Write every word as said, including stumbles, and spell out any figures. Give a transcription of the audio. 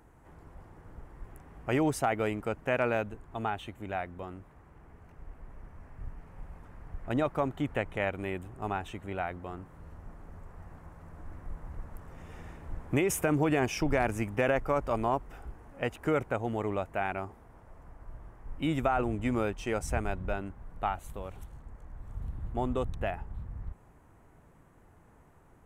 A jószágainkat tereled a másik világban. A nyakam kitekernéd a másik világban. Néztem, hogyan sugárzik derekat a nap egy körte homorulatára. Így válunk gyümölcsé a szemedben, pásztor. Mondod te.